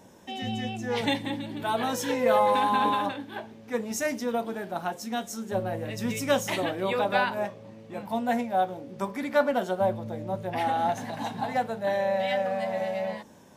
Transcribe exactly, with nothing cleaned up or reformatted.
楽しいよ。今日にせんじゅうろくねんのはちがつじゃないやじゅういちがつのようかだね。いやこんな日がある。ドッキリカメラじゃないことを祈ってます。ありがとうね。